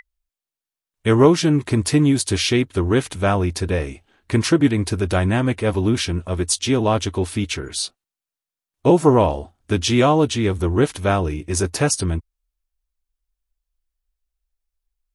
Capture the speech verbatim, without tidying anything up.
Erosion continues to shape the Rift Valley today, contributing to the dynamic evolution of its geological features. Overall, the geology of the Rift Valley is a testament